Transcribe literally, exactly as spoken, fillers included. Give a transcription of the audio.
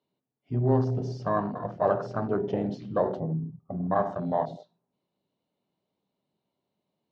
He was the son of Alexander James Lawton and Martha Moss.